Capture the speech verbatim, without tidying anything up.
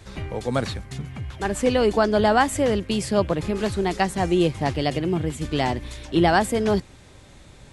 o comercio. Marcelo, y cuando la base del piso, por ejemplo, es una casa vieja que la queremos reciclar y la base no es